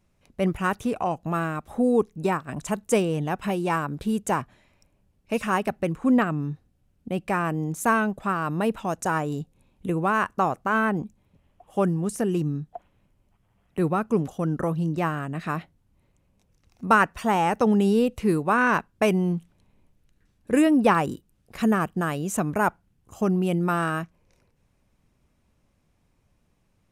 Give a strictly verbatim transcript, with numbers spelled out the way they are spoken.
เป็นพระที่ออกมาพูดอย่างชัดเจนและพยายามที่จะคล้ายๆกับเป็นผู้นำในการสร้างความไม่พอใจหรือว่าต่อต้านคนมุสลิมหรือว่ากลุ่มคนโรฮิงญานะคะบาดแผลตรงนี้ถือว่าเป็นเรื่องใหญ่ขนาดไหนสำหรับคนเมียนมา